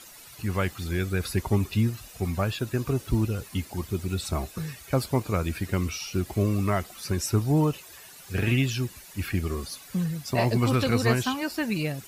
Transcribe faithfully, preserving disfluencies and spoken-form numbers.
que o vai cozer deve ser contido com baixa temperatura e curta duração. Caso contrário, ficamos com um naco sem sabor, rijo e fibroso. Uhum. São algumas das razões. A curta duração eu sabia.